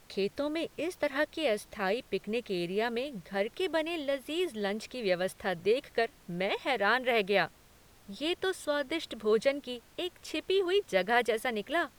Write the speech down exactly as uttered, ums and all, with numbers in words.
खेतों में इस तरह के अस्थायी पिकनिक एरिया में घर के बने लज़ीज़ लंच की व्यवस्था देखकर मैं हैरान रह गया। ये तो स्वादिष्ट भोजन की एक छिपी हुई जगह जैसा निकला!